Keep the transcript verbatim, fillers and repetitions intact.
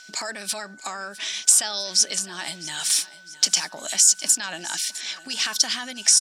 part of our ourselves is not enough to tackle this. It's not enough. We have to have an experience.